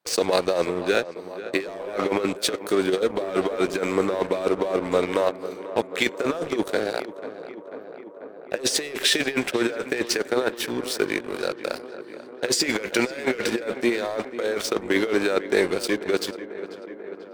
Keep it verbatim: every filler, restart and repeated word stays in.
समाधान हो जाए। ये आवागमन चक्र जो है, बार बार जन्मना, बार बार मरना, और कितना दुख है यार। ऐसे एक्सीडेंट हो जाते हैं, चकनाचूर शरीर हो जाता है, ऐसी घटनाएं घट जाती है, हाथ पैर सब बिगड़ जाते हैं, घसीट घसीट